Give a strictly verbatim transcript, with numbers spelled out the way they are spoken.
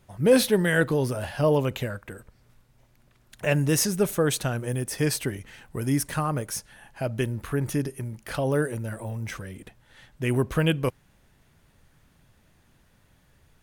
Mister Miracle is a hell of a character. And this is the first time in its history where these comics have been printed in color in their own trade. They were printed before.